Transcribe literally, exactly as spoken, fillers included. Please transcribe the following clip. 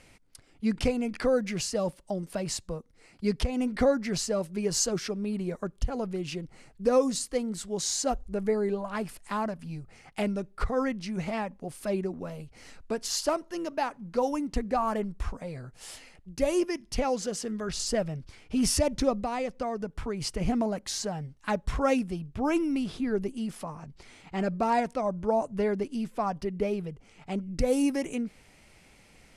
You can't encourage yourself on Facebook. You can't encourage yourself via social media or television. Those things will suck the very life out of you, and the courage you had will fade away. But something about going to God in prayer. David tells us in verse seven, he said to Abiathar the priest, Ahimelech's son, I pray thee, bring me here the ephod. And Abiathar brought there the ephod to David. And David in